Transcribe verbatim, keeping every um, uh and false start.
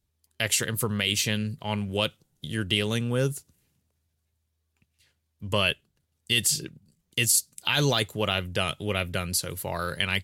extra information on what you're dealing with. But it's it's I like what I've done what I've done so far, and I